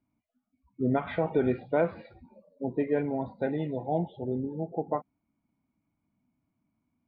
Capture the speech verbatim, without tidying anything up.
Les marcheurs de l'espace ont également installé une rampe sur le nouveau compartiment.